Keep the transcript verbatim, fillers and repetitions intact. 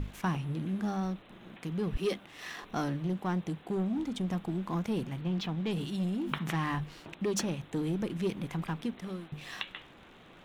phải những uh, cái biểu hiện uh, liên quan tới cúm thì chúng ta cũng có thể là nhanh chóng để ý và đưa trẻ tới bệnh viện để thăm khám kịp thời.